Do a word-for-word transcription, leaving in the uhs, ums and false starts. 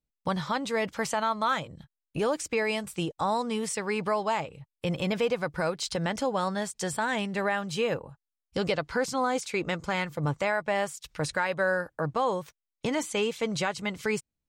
one hundred percent online. You'll experience the all-new Cerebral Way, an innovative approach to mental wellness designed around you. You'll get a personalized treatment plan from a therapist, prescriber, or both in a safe and judgment-free